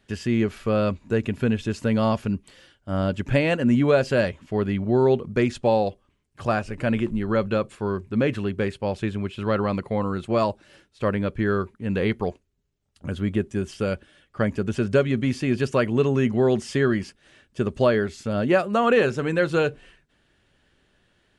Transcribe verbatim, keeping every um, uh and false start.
to see if uh, they can finish this thing off. And uh, Japan and the U S A for the World Baseball Classic, kind of getting you revved up for the Major League Baseball season, which is right around the corner as well, starting up here into April as we get this uh, cranked up. This is W B C is just like Little League World Series to the players. Uh, yeah, no, it is. I mean, there's a